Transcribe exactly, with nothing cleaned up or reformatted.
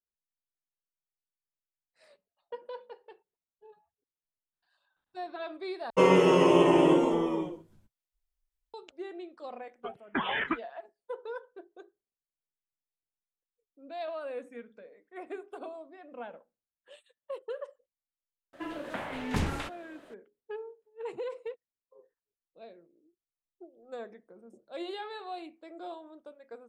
Te dan vida. Bien incorrecta con ella. Debo decirte que estuvo bien raro. Bueno, no, qué cosas. Oye, ya me voy. Tengo un montón de cosas